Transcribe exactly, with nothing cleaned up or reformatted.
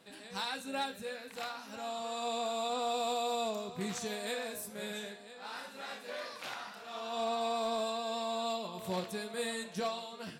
حضرت زهرا پیش اسم حضرت زهرا فاطمه جان